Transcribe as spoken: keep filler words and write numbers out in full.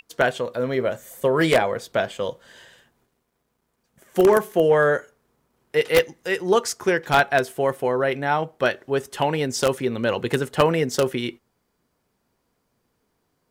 special, and then we have a three-hour special. four four, it, it it looks clear-cut as four four right now, but with Tony and Sophie in the middle. Because if Tony and Sophie